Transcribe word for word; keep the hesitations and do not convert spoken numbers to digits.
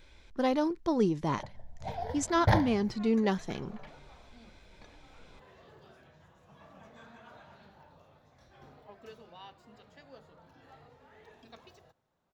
But I don't believe that. He's not a man to do nothing.